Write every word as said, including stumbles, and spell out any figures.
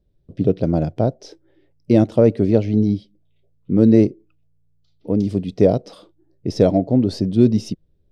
pilote la main à la pâte, et un travail que Virginie menait au niveau du théâtre, et c'est la rencontre de ces deux disciplines.